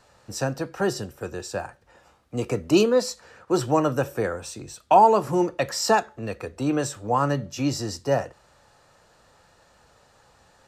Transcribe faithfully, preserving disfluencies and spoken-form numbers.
and sent to prison for this act. Nicodemus was one of the Pharisees, all of whom except Nicodemus wanted Jesus dead.